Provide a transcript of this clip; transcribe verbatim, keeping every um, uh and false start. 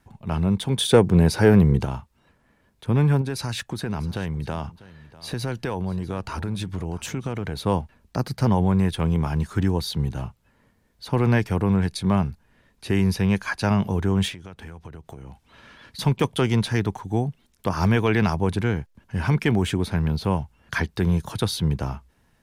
라는 청취자분의 사연입니다. 저는 현재 사십구 세 남자입니다. 세 살 때 어머니가 다른 집으로 출가를 해서 따뜻한 어머니의 정이 많이 그리웠습니다. 서른에 결혼을 했지만 제 인생의 가장 어려운 시기가 되어버렸고요. 성격적인 차이도 크고 또 암에 걸린 아버지를 함께 모시고 살면서 갈등이 커졌습니다.